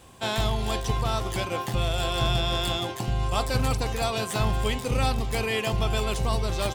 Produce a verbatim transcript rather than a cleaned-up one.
É chupado garrafão. Pater Noster, que da lesão, foi enterrado no carreirão para ver as faldas já